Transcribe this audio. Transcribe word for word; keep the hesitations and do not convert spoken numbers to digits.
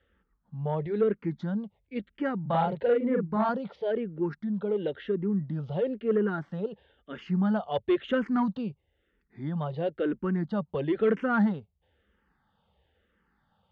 Modular kitchen इतक्या बारकाईने बारीक सारीक गोष्टींकडे लक्ष देऊन डिझाईन केलेलं असेल अशी मला अपेक्षाच नव्हती. हे माझ्या कल्पनेच्या पलीकडचं आहे.